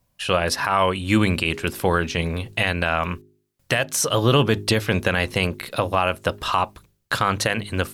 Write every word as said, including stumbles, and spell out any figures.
contextualize how you engage with foraging. And um, that's a little bit different than I think a lot of the pop content in the